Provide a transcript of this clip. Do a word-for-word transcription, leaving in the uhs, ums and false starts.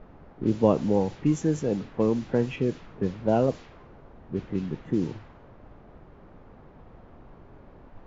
We bought more pieces and firm friendship developed between the two.